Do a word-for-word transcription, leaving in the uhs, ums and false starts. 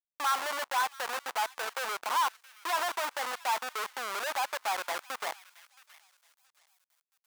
मामले में जांच करने की बात कहते हुए कहा कि अगर कोई कर्मचारी दोषी मिलेगा तो कार्रवाई की जाए।